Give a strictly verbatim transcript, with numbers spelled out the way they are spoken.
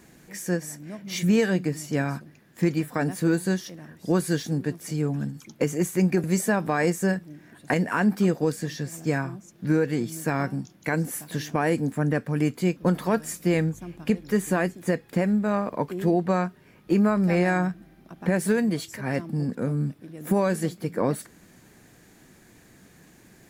schwieriges Jahr für die französisch-russischen Beziehungen. Es ist in gewisser Weise ein antirussisches Jahr, würde ich sagen, ganz zu schweigen von der Politik. Und trotzdem gibt es seit September, Oktober immer mehr Persönlichkeiten, ähm, vorsichtig aus.